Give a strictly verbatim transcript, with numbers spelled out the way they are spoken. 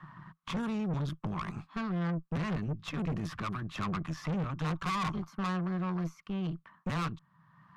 Judy was boring. Hello. Then Judy discovered Chumba Casino dot com. It's my little escape. Now